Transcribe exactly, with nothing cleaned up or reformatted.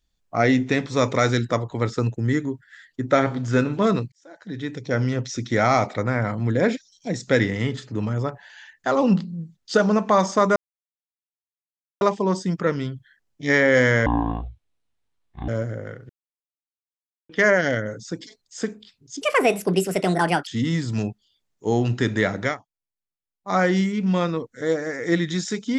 Aí, tempos atrás, ele estava conversando comigo e estava me dizendo, mano, você acredita que a minha psiquiatra, né, a mulher já é experiente e tudo mais, né? Ela, um- semana passada, ela falou assim para mim, é, quer, você, quer, você, você quer fazer descobrir se você tem um grau de autismo ou um T D A H? Aí, mano, é, ele disse que